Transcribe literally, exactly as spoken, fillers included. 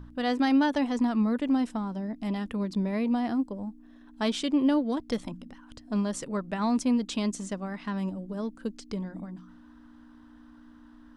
But as my mother has not murdered my father and afterwards married my uncle, I shouldn't know what to think about, unless it were balancing the chances of our having a well-cooked dinner or not.